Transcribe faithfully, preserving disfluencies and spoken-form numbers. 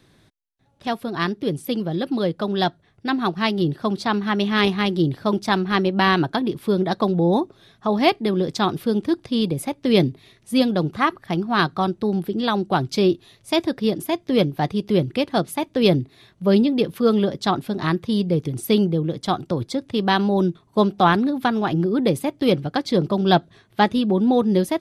Theo phương án tuyển sinh vào lớp mười công lập năm học hai nghìn không trăm hai mươi hai hai nghìn không trăm hai mươi ba mà các địa phương đã công bố, hầu hết đều lựa chọn phương thức thi để xét tuyển. Riêng Đồng Tháp, Khánh Hòa, Kon Tum, Vĩnh Long, Quảng Trị sẽ thực hiện xét tuyển và thi tuyển kết hợp xét tuyển. Với những địa phương lựa chọn phương án thi để tuyển sinh đều lựa chọn tổ chức thi ba môn, gồm toán, ngữ văn, ngoại ngữ để xét tuyển vào các trường công lập và thi bốn môn nếu xét